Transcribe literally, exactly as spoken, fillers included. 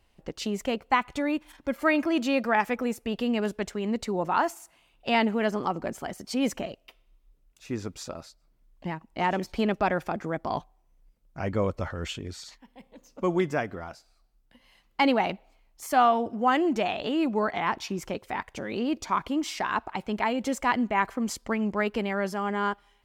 the Cheesecake Factory. But frankly, geographically speaking, it was between the two of us. And who doesn't love a good slice of cheesecake? She's obsessed. Yeah. Adam's She's... peanut butter fudge ripple. I go with the Hershey's. But we digress. Anyway, so one day we're at Cheesecake Factory talking shop. I think I had just gotten back from spring break in Arizona.